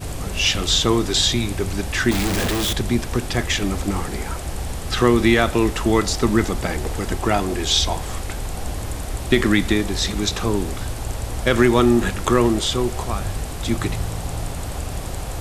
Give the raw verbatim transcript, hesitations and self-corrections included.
shall sow the seed of the tree that is to be the protection of Narnia. Throw the apple towards the riverbank where the ground is soft. Diggory did as he was told. Everyone had grown so quiet you could